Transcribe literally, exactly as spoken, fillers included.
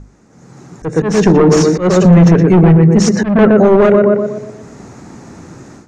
The festival's first major event is Thunder Over